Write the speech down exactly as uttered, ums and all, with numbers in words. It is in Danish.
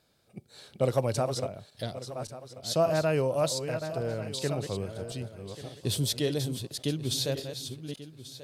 Når der kommer etapesejre. Ja. Så er der jo også, at øh, Skelle må få ud af. Jeg synes, Skelle blev sat